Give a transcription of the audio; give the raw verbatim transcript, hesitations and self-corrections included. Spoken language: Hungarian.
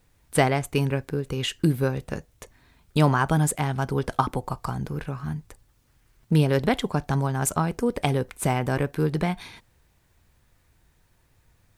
Celesztin röpült és üvöltött. Nyomában az elvadult apoka Kandur rohant. Mielőtt becsukattam volna az ajtót, előbb Zelda röpült be,